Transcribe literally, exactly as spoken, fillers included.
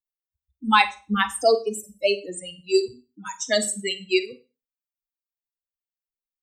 My my focus and faith is in you. My trust is in you.